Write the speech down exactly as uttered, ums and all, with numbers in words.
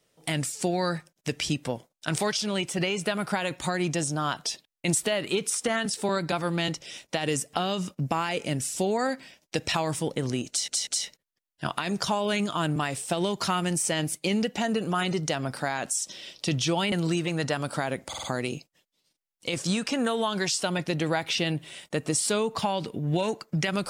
and for the people. Unfortunately, today's Democratic Party does not. Instead, it stands for a government that is of, by, and for the powerful elite. Now, I'm calling on my fellow common sense, independent-minded Democrats to join in leaving the Democratic Party. If you can no longer stomach the direction that the so-called woke Democrat